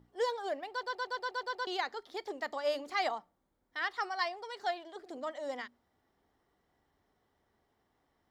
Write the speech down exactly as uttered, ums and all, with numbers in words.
เรื่องอื่นมันก็ตัวตัวตัวตัวตัวตัวอ่ะก็คิดถึงแต่ตัวเองไม่ใช่เหรอฮะทำอะไรมันก็ไม่เคยนึกถึงคนอื่นอ่ะ